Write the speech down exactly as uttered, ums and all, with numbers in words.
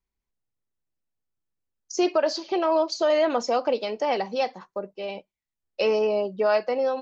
Sí, por eso es que no soy demasiado creyente de las dietas, porque eh, yo he tenido